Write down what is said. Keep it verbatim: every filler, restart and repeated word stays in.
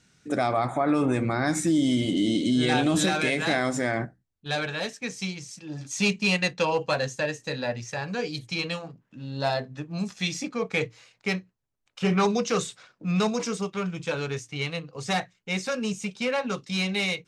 trabajo a los demás y, y- y él La, no se la queja, verdad, o sea, la verdad es que sí, sí, sí tiene todo para estar estelarizando y tiene un, la- un físico que, que, que no muchos, no muchos otros luchadores tienen. O sea, eso ni siquiera lo tiene